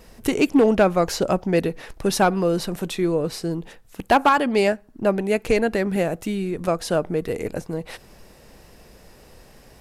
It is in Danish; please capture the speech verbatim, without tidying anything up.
Det er ikke nogen, der er vokset op med det på samme måde som for tyve år siden. For der var det mere, når man, jeg kender dem her, de voksede op med det eller sådan noget.